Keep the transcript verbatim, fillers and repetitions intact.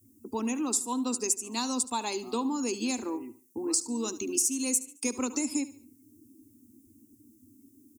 Poner los fondos destinados para el domo de hierro, un escudo antimisiles que protege